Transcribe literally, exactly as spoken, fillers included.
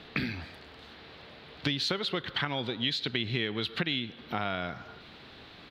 the service worker panel that used to be here was pretty uh,